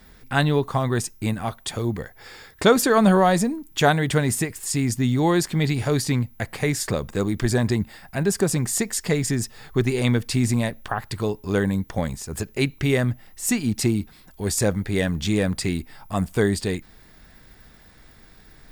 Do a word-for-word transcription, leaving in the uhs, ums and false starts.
Annual Congress in October. Closer on the horizon, January twenty-sixth sees the Yours Committee hosting a case club. They'll be presenting and discussing six cases with the aim of teasing out practical learning points. That's at eight p.m. C E T or seven p.m. G M T on Thursday,